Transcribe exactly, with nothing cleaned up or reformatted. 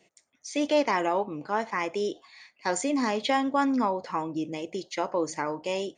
司機大佬唔該快啲，頭先喺將軍澳唐賢里跌左部手機